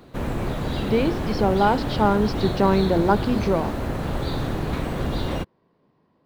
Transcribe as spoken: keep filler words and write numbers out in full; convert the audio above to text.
This is your last chance to join the lucky draw.